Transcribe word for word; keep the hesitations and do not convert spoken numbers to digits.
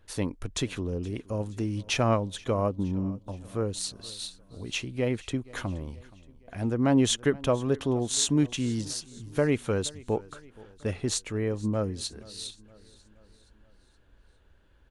think particularly of the child's garden of verses, which he gave to Connie, and the manuscript of little Smooty's very first book, The History of Moses.